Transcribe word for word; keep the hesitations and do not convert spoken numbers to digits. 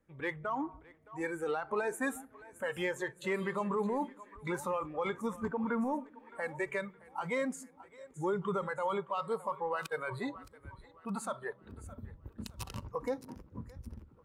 breakdown, there is a lipolysis, fatty acid chain become removed, glycerol molecules become removed, and they can again go into the metabolic pathway for provide energy to the subject. Okay?